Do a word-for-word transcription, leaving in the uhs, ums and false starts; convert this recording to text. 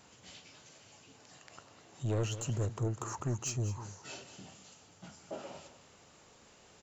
Я же тебя только включил.